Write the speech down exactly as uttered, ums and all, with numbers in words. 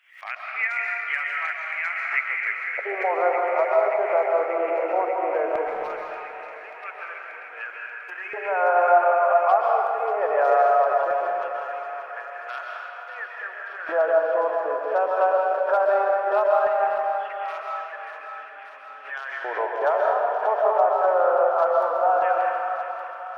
Patria y apatria de Copenhague. Europeană, totodată acordarea